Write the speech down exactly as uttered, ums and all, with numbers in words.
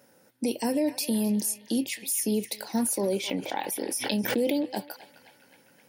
The other teams each received consolation prizes, including a